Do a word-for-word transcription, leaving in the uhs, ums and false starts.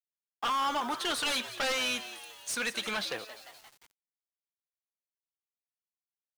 ああ、まあもちろんそれはいっぱい潰れてきましたよ。